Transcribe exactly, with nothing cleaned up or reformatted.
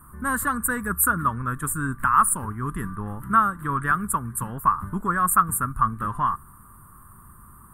那像这个阵容呢，就是打手有点多，那有两种走法，如果要上神旁的话，